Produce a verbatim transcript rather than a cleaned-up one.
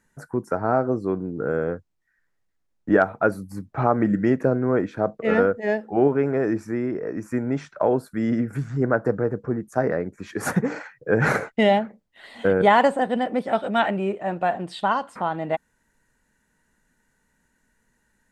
ganz kurze Haare, so ein, äh, ja, also so ein paar Millimeter nur. Ich Ja, habe äh, ja. Ohrringe. Ich sehe ich seh nicht aus wie, wie jemand, der bei der Polizei eigentlich ist. Äh, Ja. äh, Ja, das erinnert mich auch immer an die, ähm, bei, ans Schwarzfahren in der